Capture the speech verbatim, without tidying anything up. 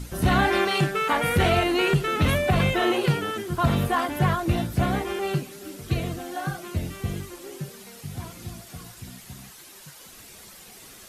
Turn me, I say leave respectfully. Upside down, you turn me. Give love.